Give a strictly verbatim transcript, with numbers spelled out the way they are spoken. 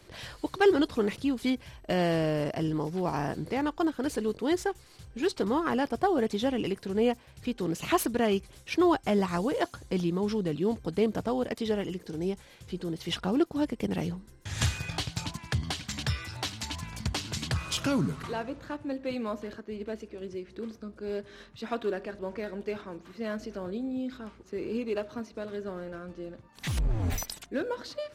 وقبل ما ندخل نحكيه في آه الموضوع نتاعنا قلنا خلينا نسالوا توانسه جوستومون على تطور التجاره الالكترونيه في تونس. حسب رايك شنو العوائق اللي موجوده اليوم قدام تطور التجاره الالكترونيه في تونس؟ فيش قولك وهكا كان رايهم. قولك العباد تخاف من البايمون سي خاطر يبقى سيكوريزي في تونس دونك باش يحطوا لا كارت بانكير نتاعهم في ان سيت ان ليني يخافوا. هذه لا برينسيبال ريزون انا عندي انا. لو مارشي